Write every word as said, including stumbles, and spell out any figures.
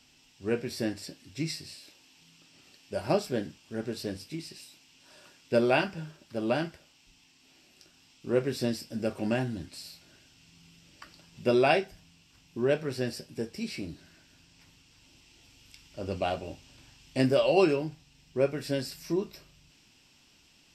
represents Jesus. The husband represents Jesus. The lamp, the lamp represents the commandments. The light represents the teaching of the Bible. And the oil represents fruit